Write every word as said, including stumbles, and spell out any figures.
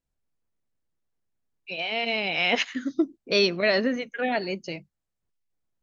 Bien. Ey, pero ese sí te regalé, che.